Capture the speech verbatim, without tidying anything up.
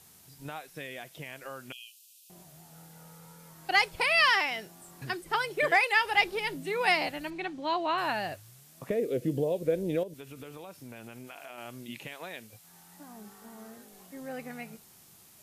not say I can or no. But I can't! I'm telling you right now that I can't do it, and I'm gonna blow up. Okay, if you blow up, then, you know, there's a, there's a lesson then, and um, you can't land. Oh, God. You're really gonna make